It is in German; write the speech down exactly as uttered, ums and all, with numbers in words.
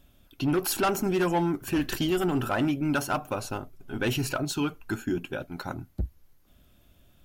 Die Nutzpflanzen wiederum filtrieren und reinigen das Abwasser, welches dann zurückgeführt werden kann.